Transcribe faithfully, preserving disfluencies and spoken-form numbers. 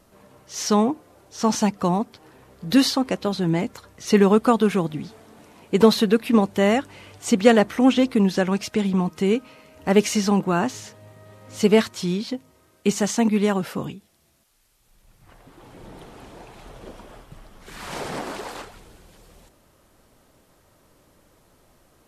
cent, cent cinquante, deux cent quatorze mètres, c'est le record d'aujourd'hui. Et dans ce documentaire, c'est bien la plongée que nous allons expérimenter avec ses angoisses, ses vertiges et sa singulière euphorie.